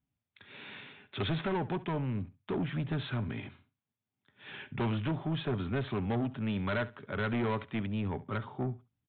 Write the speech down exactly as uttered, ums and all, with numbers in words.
Co se stalo potom, to už víte sami. Do vzduchu se vznesl mohutný mrak radioaktivního prachu